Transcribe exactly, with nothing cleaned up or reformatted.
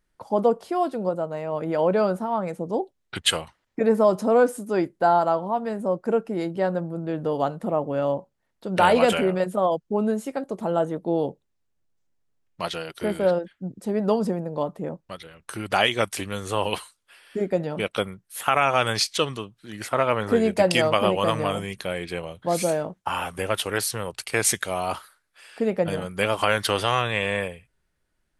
걷어 키워준 거잖아요. 이 어려운 상황에서도. 그쵸. 그래서 저럴 수도 있다라고 하면서 그렇게 얘기하는 분들도 많더라고요. 좀 네, 나이가 맞아요. 들면서 보는 시각도 달라지고, 맞아요. 그, 그래서 재밌, 너무 재밌는 것 같아요. 맞아요. 그 나이가 들면서 그니까요. 약간 살아가는 시점도 이게 살아가면서 이제 느끼는 그니까요. 바가 워낙 그니까요. 많으니까 이제 막, 맞아요. 아, 내가 저랬으면 어떻게 했을까? 그니까요. 아니면 내가 과연 저 상황에